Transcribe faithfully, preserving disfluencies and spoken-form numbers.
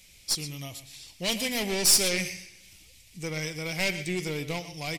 soon enough. One thing I will say that I that I had to do that I don't like